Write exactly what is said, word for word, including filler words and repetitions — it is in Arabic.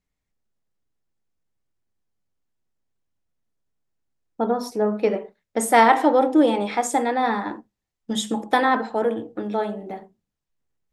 خلاص لو كده، بس عارفة برضو يعني حاسة ان انا مش مقتنعة بحوار الاونلاين ده.